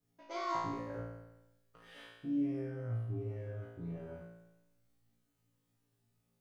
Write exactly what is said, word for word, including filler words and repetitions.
Yeah. Yeah, yeah, yeah.